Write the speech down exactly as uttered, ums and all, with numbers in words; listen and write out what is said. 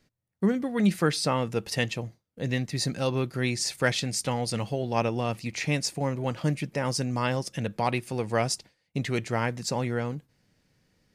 Remember when you first saw the potential, and then through some elbow grease, fresh installs, and a whole lot of love, you transformed one hundred thousand miles and a body full of rust into a drive that's all your own?